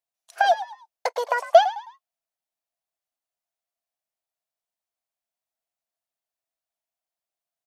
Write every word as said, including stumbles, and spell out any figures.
受け取って。